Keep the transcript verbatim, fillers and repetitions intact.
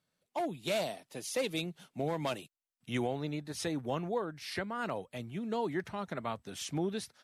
Oh, yeah, to saving more money. You only need to say one word, Shimano, and you know you're talking about the smoothest,